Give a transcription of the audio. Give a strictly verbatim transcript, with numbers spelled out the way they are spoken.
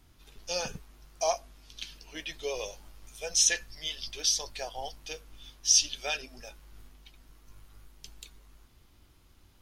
un A rue du Gord, vingt-sept mille deux cent quarante Sylvains-les-Moulins